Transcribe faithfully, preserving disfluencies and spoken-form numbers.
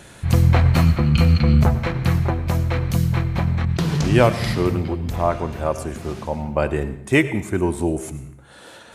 Ja, schönen guten Tag und herzlich willkommen bei den Thekenphilosophen.